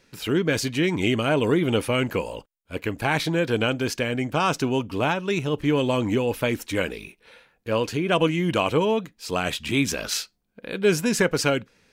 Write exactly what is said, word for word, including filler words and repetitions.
Through messaging, email, or even a phone call, a compassionate and understanding pastor will gladly help you along your faith journey. L T W dot org slash Jesus. Does this episode